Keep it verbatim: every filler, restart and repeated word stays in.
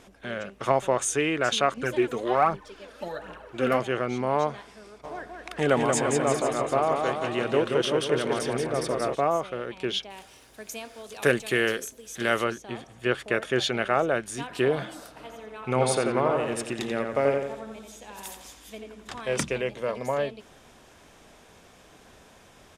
euh, renforcer la Charte des droits de l'environnement. Elle a mentionné dans son rapport. Il y a d'autres choses qu'elle a mentionnées dans son rapport, euh, que je, telles que la vérificatrice générale a dit que non seulement est-ce qu'il n'y a pas... Est-ce que le gouvernement est